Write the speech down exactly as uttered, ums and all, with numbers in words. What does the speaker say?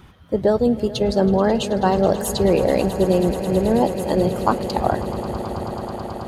The building features a Moorish Revival exterior including minarets and a clock tower.